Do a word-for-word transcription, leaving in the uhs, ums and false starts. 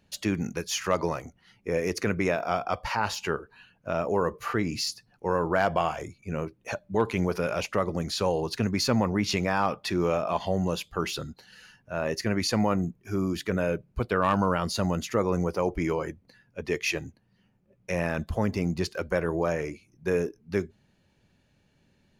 student that's struggling. It's going to be a, a pastor uh, or a priest or a rabbi, you know, working with a, a struggling soul. It's going to be someone reaching out to a, a homeless person. Uh, it's going to be someone who's going to put their arm around someone struggling with opioid addiction and pointing just a better way. The the